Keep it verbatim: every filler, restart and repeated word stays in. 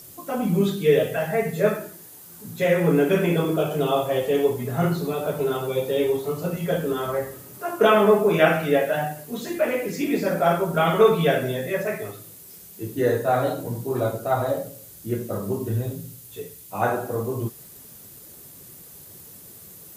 तब यूज किया जाता है जब चाहे वो नगर निगम का चुनाव है, चाहे वो विधानसभा का चुनाव है, चाहे वो संसदीय का चुनाव है, तब ब्राह्मणों को याद किया जाता है। उससे पहले किसी भी सरकार को ब्राह्मणों की याद नहीं आती। ऐसा क्यों? देखिए ऐसा है, उनको लगता है ये प्रबुद्ध है, आज प्रबुद्ध